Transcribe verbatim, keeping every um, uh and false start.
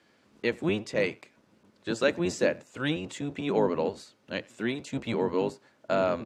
if we take, just like we said, three two p orbitals, right, three two p orbitals, um,